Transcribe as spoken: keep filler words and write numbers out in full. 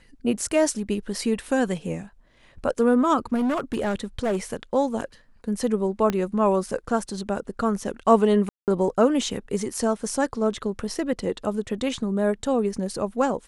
need scarcely be pursued further here, but the remark may not be out of place that all that considerable body of morals that clusters about the concept of an inviolable ownership is itself a psychological precipitate of the traditional meritoriousness of wealth.